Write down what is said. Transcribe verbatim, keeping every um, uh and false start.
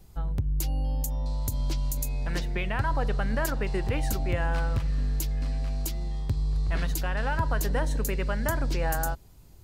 Emnya sepeda apa pandar rupiah tris rupiah. Emnya sekarang apa das rupiah pandar rupiah.